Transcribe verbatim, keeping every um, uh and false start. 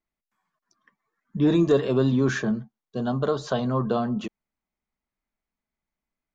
During their evolution, the number of cynodont genes